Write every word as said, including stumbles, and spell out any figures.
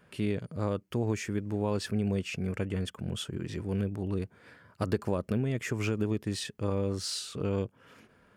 того, що відбувалося в Німеччині, в Радянському Союзі, вони були адекватними, якщо вже дивитись з